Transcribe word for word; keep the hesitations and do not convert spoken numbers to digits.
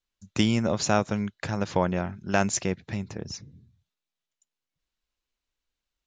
Dean of Southern California Landscape Painters.